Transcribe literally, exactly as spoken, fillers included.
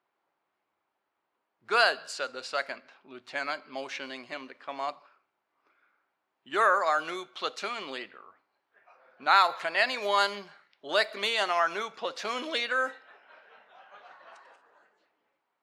Good, said the second lieutenant, motioning him to come up. You're our new platoon leader. Now, can anyone lick me and our new platoon leader?